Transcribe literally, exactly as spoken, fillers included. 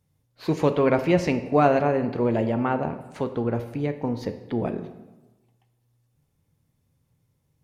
Su fotografía se encuadra dentro de la llamada fotografía conceptual.